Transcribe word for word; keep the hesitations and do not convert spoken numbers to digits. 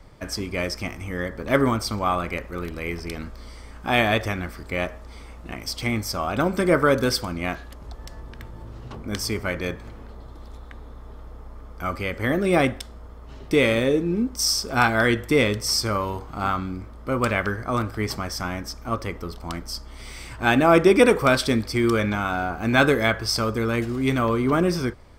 so you guys can't hear it, but every once in a while I get really lazy and I, I tend to forget. Nice chainsaw. I don't think I've read this one yet. Let's see if I did. Okay, apparently I didn't, uh, or I did, so, um, but whatever. I'll increase my science. I'll take those points. Uh, now, I did get a question, too, in uh, another episode. They're like, you know, you went into the